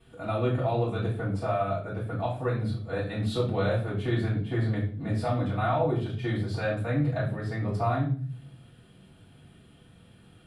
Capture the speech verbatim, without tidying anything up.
and I look at all of the different uh, the different offerings in Subway for choosing choosing me, me sandwich, and I always just choose the same thing every single time.